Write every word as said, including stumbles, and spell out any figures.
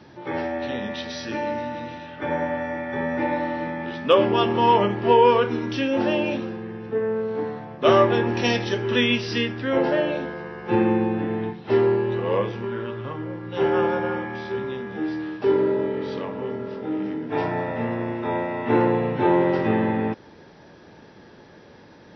Can't you see? There's no one more important to me. Darling, can't you please see through me? Cause we're alone and I'm singing this song for you.